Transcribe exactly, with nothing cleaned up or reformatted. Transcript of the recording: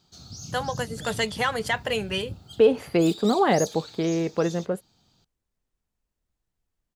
Tão bom que a gente consegue realmente aprender. Perfeito não era, porque, por exemplo,